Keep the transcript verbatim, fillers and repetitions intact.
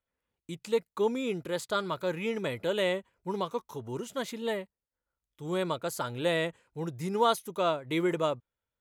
इतले कमी इंट्रॅस्टान म्हाका रीण मेळटलें म्हूण म्हाका खबरूच नाशिल्लें. तुवें म्हाका सांगलें म्हूण दिनवास तुका, डेव्हिडबाब.